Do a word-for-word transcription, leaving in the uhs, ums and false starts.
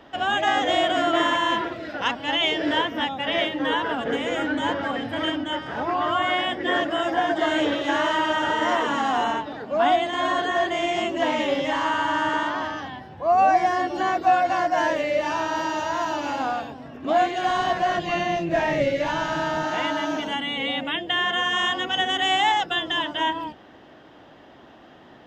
ಅಕ್ಕರೆಯಿಂದ ಸಕ್ಕರೆಯಿಂದ ಭವತೆಯಿಂದ ಪೊಲೀಸರಿಂದ ಓಯನ್ನ ಕೊಡದಯ್ಯ ಮೈಲಾರನೇ ಗಯ್ಯ ಓಯನ್ನ ಕೊಡದಯ್ಯ ಮೈಲಾರನೇ ಗಯ್ಯ ನಂಬಿದರೆ ಭಂಡಾರ ನಮಲದರೆ ಭಂಡಾರ